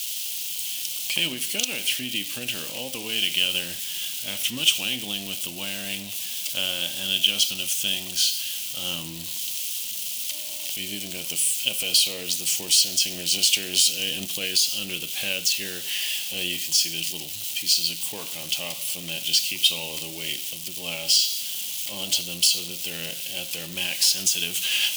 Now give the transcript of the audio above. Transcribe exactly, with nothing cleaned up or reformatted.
Okay, we've got our three D printer all the way together. After much wangling with the wiring uh, and adjustment of things, um, we've even got the F S Rs, the force sensing resistors, uh, in place under the pads here. Uh, you can see there's little pieces of cork on top, and that just keeps all of the weight of the glass onto them so that they're at their max sensitive.